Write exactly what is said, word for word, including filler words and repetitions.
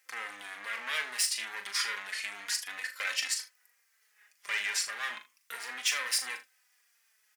полную нормальность его душевных и умственных качеств. По ее словам, замечалось нет